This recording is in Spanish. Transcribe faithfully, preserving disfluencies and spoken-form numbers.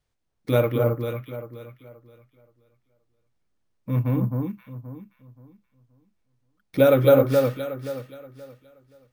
Claro, claro, claro, claro, claro, claro, claro, claro, claro, claro. Ujú, ujú, ujú, ujú, ujú. Claro, claro, claro, claro, claro, claro, claro, claro, claro.